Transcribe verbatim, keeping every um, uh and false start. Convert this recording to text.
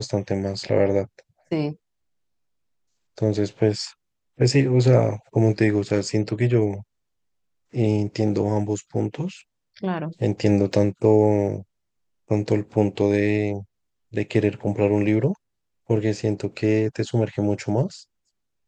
bastante más, la verdad. Sí. Entonces, pues, pues sí, o sea, como te digo, o sea, siento que yo entiendo ambos puntos. Claro. Entiendo tanto, tanto el punto de, de querer comprar un libro, porque siento que te sumerge mucho más.